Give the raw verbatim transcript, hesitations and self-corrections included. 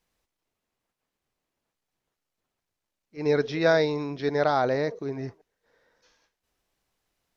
Energia in generale, quindi